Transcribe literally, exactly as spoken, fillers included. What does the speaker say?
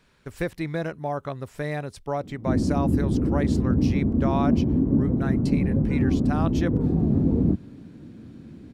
The fifty minute mark on The Fan. It's brought to you by South Hills Chrysler Jeep Dodge, Route nineteen in Peters Township.